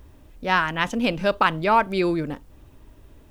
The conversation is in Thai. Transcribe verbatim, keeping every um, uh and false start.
อย่านะฉันเห็นเธอปั่นยอดวิวอยู่น่ะ